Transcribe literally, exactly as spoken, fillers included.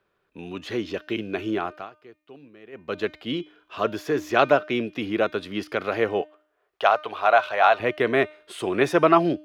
मुझे यकीन नहीं आता कि तुम मेरे बजट की हद से ज्यादा कीमती हीरा तजवीज़ कर रहे हो। क्या तुम्हारा ख्याल है कि मैं सोने से बना हूँ?